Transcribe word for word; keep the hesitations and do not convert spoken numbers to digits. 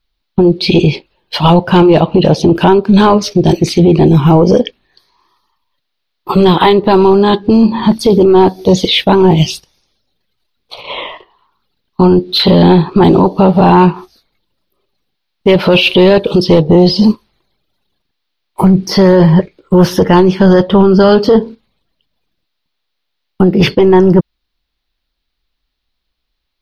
Und die Frau kam ja auch wieder aus dem Krankenhaus und dann ist sie wieder nach Hause. Und nach ein paar Monaten hat sie gemerkt, dass sie schwanger ist. Und äh, mein Opa war sehr verstört und sehr böse und äh, wusste gar nicht, was er tun sollte. Und ich bin dann